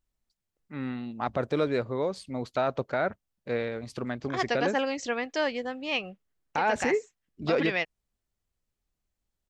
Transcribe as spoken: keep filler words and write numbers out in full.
Mm, aparte de los videojuegos, me gustaba tocar eh, instrumentos Ah, ¿tocas musicales. algún instrumento? Yo también. ¿Qué Ah, sí. tocas? ¿O Yo, yo primero?